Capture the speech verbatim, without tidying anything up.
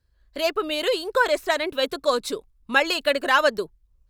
రేపు మీరు ఇంకో రెస్టారెంట్ వెతుక్కోవచ్చు, మళ్ళీ ఇక్కడికి రావద్దు.